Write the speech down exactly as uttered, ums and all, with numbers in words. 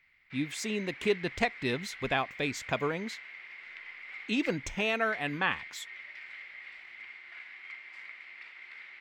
You've seen the kid detectives without face coverings. Even Tanner and Max.